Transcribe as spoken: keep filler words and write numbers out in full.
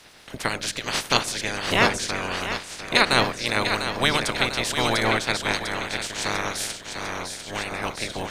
I'm trying to just get my thoughts together. Yeah. Like, so, uh, yeah, no, you know, when we went to P T school, we always had a background exercise, wanting to help people